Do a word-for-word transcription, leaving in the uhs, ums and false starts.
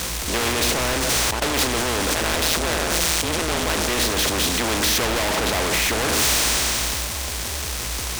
during this time, I was in the room, and I swear, even though my business was doing so well because I was short,